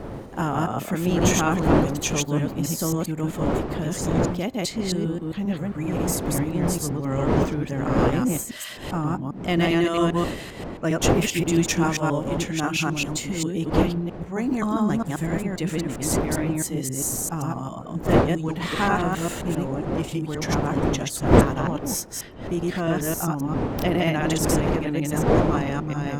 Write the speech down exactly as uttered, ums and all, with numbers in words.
Uh, for me, traveling with children is so beautiful because you get to kind of re-experience the world through their eyes. Uh, and I know, like, if you do travel internationally too, it can bring on like very different experiences uh, that you would have, you know, if you were traveling just with adults. Because, um, and, and I'm just going to give an example. My, my